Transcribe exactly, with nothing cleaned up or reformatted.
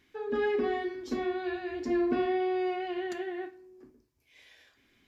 I venture to live.